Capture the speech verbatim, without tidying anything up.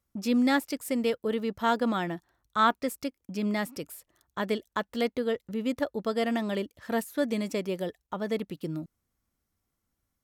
ജിംനാസ്റ്റിക്സിന്റെ ഒരു വിഭാഗമാണ് artistic gymnastics, അതിൽ അത്ലറ്റുകൾ വിവിധ ഉപകരണങ്ങളിൽ ഹ്രസ്വ ദിനചര്യകൾ അവതരിപ്പിക്കുന്നു.